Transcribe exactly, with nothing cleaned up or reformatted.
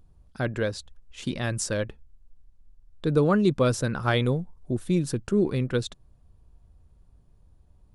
addressed, she answered. To the only person I know who feels a true interest